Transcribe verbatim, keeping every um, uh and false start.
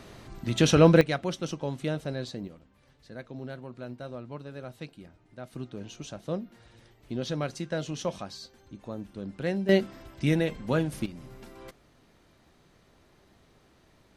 Dichoso el hombre que ha puesto su confianza en el Señor. Será como un árbol plantado al borde de la acequia, da fruto en su sazón y no se marchitan sus hojas, y cuanto emprende tiene buen fin.